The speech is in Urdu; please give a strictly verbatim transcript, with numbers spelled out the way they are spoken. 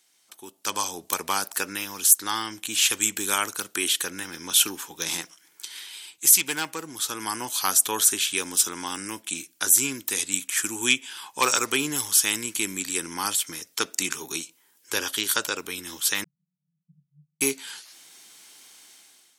کو تباہ و برباد کرنے اور اسلام کی شبیہ بگاڑ کر پیش کرنے میں مصروف ہو گئے ہیں۔ اسی بنا پر مسلمانوں، خاص طور سے شیعہ مسلمانوں کی عظیم تحریک شروع ہوئی اور اربعین حسینی کے ملین مارچ میں تبدیل ہو گئی۔ در حقیقت اربعین حسینی کے